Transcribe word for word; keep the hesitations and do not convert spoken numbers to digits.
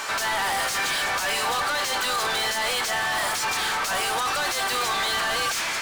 Why you walk on to do me like that? Why you walk on to do me like that?